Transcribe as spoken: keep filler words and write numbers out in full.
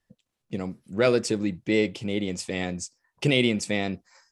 you know, relatively big Canadians fans, Canadians fan,